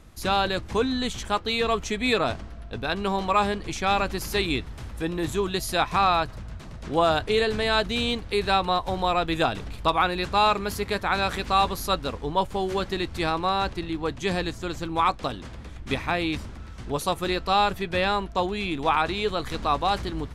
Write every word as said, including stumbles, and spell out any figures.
رسالة كلش خطيرة وكبيرة بأنهم رهن إشارة السيد في النزول للساحات وإلى الميادين إذا ما أمر بذلك. طبعا الإطار مسكت على خطاب الصدر ومفوت الاتهامات اللي وجهها للثلث المعطل، بحيث وصف الإطار في بيان طويل وعريض الخطابات المتهمة